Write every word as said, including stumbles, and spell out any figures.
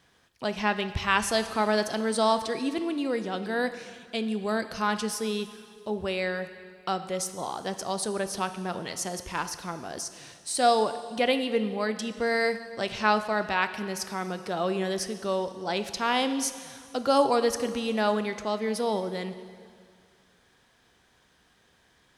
like having past life karma that's unresolved, or even when you were younger and you weren't consciously aware of this law. That's also what it's talking about when it says past karmas. So getting even more deeper, like how far back can this karma go? You know, this could go lifetimes ago, or this could be, you know, when you're twelve years old and